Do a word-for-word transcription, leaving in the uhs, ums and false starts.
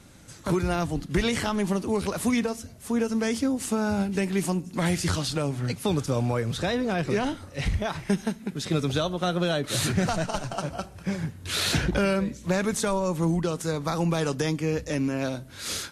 Goedenavond. Belichaming van het oergeluid. Voel je dat, voel je dat een beetje? Of uh, denken jullie van, waar heeft die gast het over? Ik vond het wel een mooie omschrijving eigenlijk. Ja? Ja. Misschien dat we hem zelf wel gaan gebruiken. um, we hebben het zo over hoe dat, uh, waarom wij dat denken. En uh,